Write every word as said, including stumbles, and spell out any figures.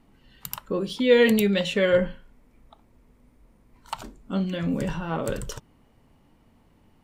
Go here, new measure, and then we have it.